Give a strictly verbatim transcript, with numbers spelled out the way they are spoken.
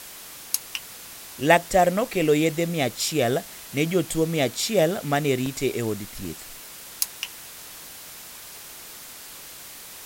Laktar nokelo yedhe mia achiel ne jotuo mia achiel mane rite e od thieth.